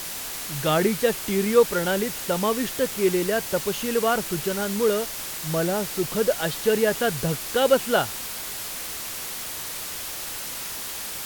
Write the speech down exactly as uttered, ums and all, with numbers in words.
गाडीच्या स्टिरिओ प्रणालीत समाविष्ट केलेल्या तपशीलवार सूचनांमुळं मला सुखद आश्चर्याचा धक्का बसला.